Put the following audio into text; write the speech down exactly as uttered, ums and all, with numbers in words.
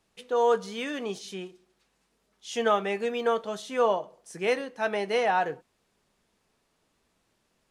人を自由にし、主の恵みの年を告げるためである。